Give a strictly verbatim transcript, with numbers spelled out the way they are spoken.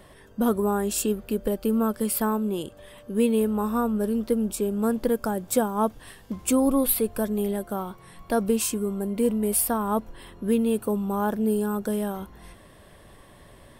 भगवान शिव की प्रतिमा के सामने विनय महामृत्युंजय मंत्र का जाप जोरों से करने लगा। तभी शिव मंदिर में सांप विनय को मारने आ गया।